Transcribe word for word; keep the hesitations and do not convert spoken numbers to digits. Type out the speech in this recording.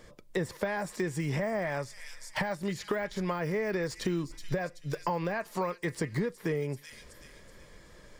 as fast as he has, has me scratching my head as to that on that front, it's a good thing.